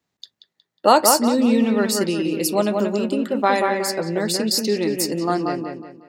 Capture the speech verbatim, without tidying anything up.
Bucks New University is one of the leading providers of nursing students in London.